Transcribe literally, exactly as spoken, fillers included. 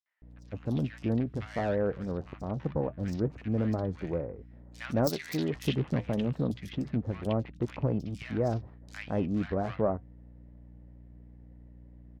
of someone's journey to fire in a responsible and risk-minimized way. Now that serious traditional financial institutions have launched Bitcoin E T Fs, that is. BlackRock